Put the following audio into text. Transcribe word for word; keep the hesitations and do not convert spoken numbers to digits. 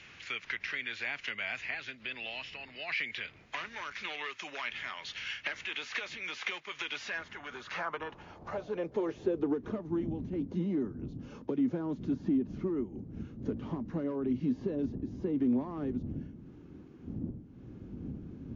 Of Katrina's aftermath hasn't been lost on Washington. I'm Mark Knoller at the White House. After discussing the scope of the disaster with his cabinet, President Bush said the recovery will take years, but he vows to see it through. The top priority, he says, is saving lives.